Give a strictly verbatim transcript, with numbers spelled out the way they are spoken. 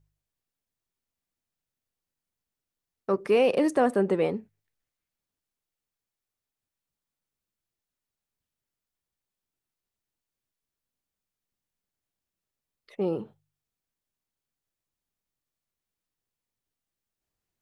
Ok, eso está bastante bien. Sí.